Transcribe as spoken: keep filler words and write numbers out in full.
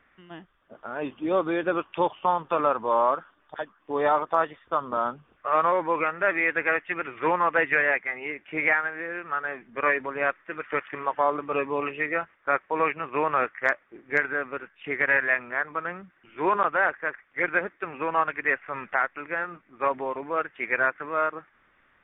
Yo'q, bu yerda bir to'qsontalar bor. Boyag'i Tojikistondan. Ana bo'lganda bu yerda qarchi bir zonada joy ekan. Kelganida mana bir oy bo'lyapti, bir to'rt kunga qoldi bir oy bo'lishiga. Как положено zona girdi bir chegaralangan buning. Zonada girdi hittim zonaniki deb sim tartilgan, zabori bor, chegarasi bor.